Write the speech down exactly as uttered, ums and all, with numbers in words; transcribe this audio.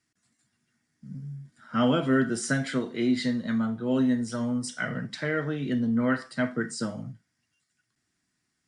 However, the Central Asian and Mongolian zones are entirely in the North Temperate Zone.